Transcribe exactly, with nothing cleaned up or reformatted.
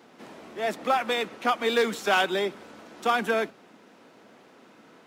Yes, Blackbeard cut me loose, sadly. Time to